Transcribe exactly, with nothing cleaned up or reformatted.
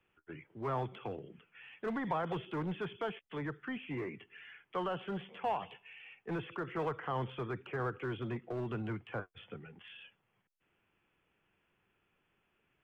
well told. And we Bible students especially appreciate the lessons taught in the scriptural accounts of the characters in the Old and New Testaments.